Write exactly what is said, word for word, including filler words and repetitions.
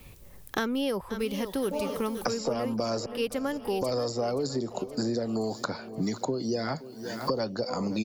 আমি এই অসুবিধাটো অতিক্ৰম কৰিবলৈ কেইটামান কৌশল ziranuka niko yahoraga ambwira